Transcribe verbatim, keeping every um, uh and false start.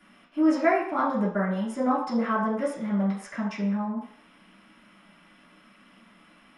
He was very fond of the Burneys and often had them visit him at his country home.